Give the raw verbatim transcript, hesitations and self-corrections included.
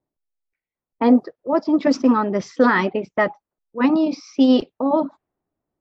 And what's interesting on this slide is that when you see all